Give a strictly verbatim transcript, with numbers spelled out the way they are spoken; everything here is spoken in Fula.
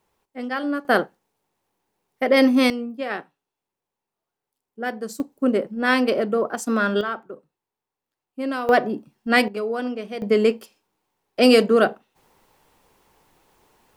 E ngal natal eɗen hen jiya ladde sukkunde nange e dow asman labɗo hina waɗi nagge wonge hedde lekki e nge dura.